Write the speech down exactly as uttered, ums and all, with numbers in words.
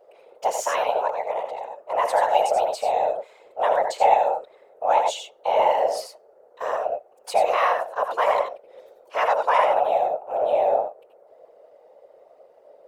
deciding what you're going to do. And that sort of leads me to number two, which is um, to have a plan. Have a plan when you when you